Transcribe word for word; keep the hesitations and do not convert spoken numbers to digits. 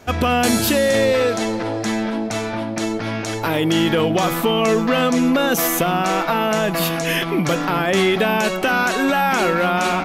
Punch it. I need a what for a massage, but I data Lara.